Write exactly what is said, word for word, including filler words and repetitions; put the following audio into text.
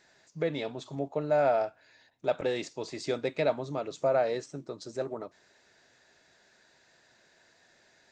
veníamos como con la, la predisposición de que éramos malos para esto, entonces de alguna